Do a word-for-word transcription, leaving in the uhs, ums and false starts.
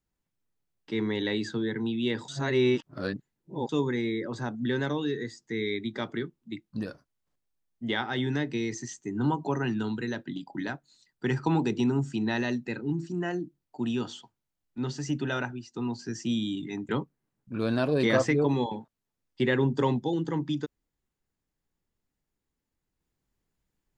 que me la hizo ver mi viejo. Sare- Ay, o sobre, o sea, Leonardo este, DiCaprio, Di- ya. ya, hay una que es, este, no me acuerdo el nombre de la película, pero es como que tiene un final alter, un final curioso. No sé si tú la habrás visto, no sé si entró, Leonardo que hace DiCaprio, como girar un trompo, un trompito.